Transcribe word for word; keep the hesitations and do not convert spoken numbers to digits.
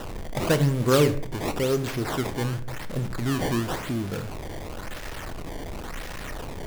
A sudden growth disturbs the system and produces fever.